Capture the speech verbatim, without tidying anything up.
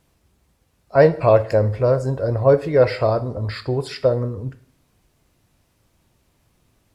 Einparkrempler sind ein häufiger Schaden an Stoßstangen und